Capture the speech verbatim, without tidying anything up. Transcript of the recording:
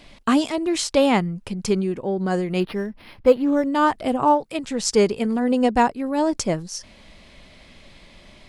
"I understand," continued Old Mother Nature, "that you are not at all interested in learning about your relatives."